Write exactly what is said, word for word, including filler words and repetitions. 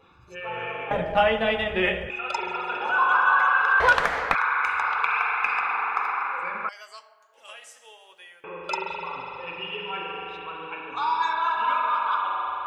体内年齢